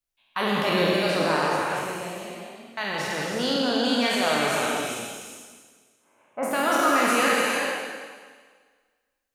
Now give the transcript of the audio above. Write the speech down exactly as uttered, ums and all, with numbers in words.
al interior de los hogares, a nuestros niños, niñas y adolescentes. Estamos convencidos